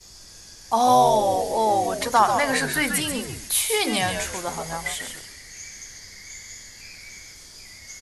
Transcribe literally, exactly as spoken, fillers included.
哦哦，我知道，那个是最近去年出的，好像是。